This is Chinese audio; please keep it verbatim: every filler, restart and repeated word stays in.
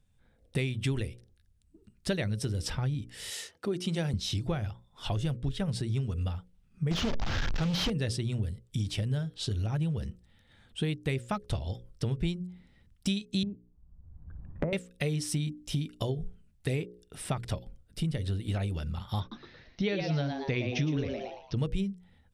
de jure 这两个字的差异，各位听起来很奇怪啊，好像不像是英文吧？没错，他们现在是英文，以前呢是拉丁文，所以 de facto 怎么拼 ？D E F A C T O de facto 听起来就是意大利文嘛啊。第二个是呢 de jure 怎么拼